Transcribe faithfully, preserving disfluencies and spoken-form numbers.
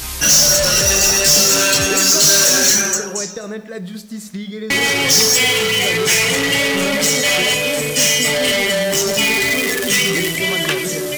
Le roi Internet, la Justice League et les autres.